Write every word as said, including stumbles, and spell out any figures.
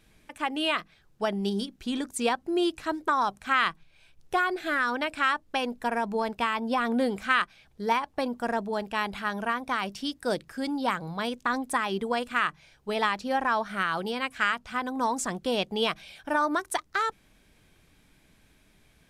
นะคะเนี่ยวันนี้พี่ลูกเจี๊ยบมีคำตอบค่ะการหาวนะคะเป็นกระบวนการอย่างหนึ่งค่ะและเป็นกระบวนการทางร่างกายที่เกิดขึ้นอย่างไม่ตั้งใจด้วยค่ะเวลาที่เราหาวเนี่ยนะคะถ้าน้องๆสังเกตเนี่ยเรามักจะอ้า